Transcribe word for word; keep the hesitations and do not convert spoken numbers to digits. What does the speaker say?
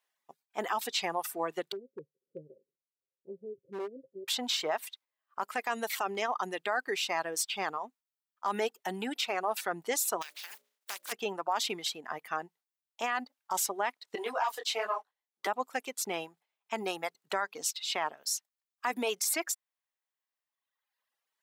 an alpha channel for the darkest shadows. I hold Command Option Shift. I'll click on the thumbnail on the Darker Shadows channel. I'll make a new channel from this selection by clicking the washing machine icon, and I'll select the new alpha channel, double-click its name, and name it Darkest Shadows. I've made six